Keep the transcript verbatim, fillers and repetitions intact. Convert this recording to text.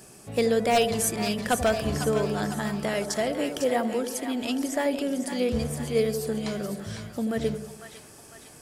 Hello dergisinin kapak yüzü olan Hande Erçel ve Kerem Bürsin'in en güzel görüntülerini sizlere sunuyorum. Umarım